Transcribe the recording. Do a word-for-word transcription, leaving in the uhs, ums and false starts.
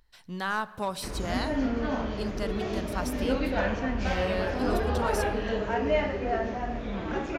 Na poście intermittent fasting rozpoczęłaś